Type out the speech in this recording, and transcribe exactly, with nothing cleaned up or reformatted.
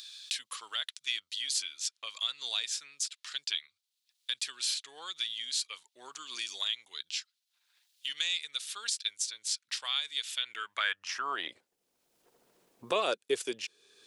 to correct the abuses of unlicensed printing, and to restore the use of orderly language. You may, in the first instance, try the offender by a jury. But if the